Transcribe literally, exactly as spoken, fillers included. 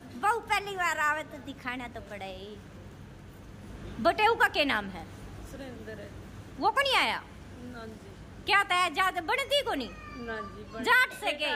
बहु पहली बार आवे तो दिखाना तो पड़े ही। बटेऊ का क्या नाम है? सुरेंद्र है। वो को नहीं आया? ना जी। क्या था? जात बड़ती को नहीं? ना जी। जाट से के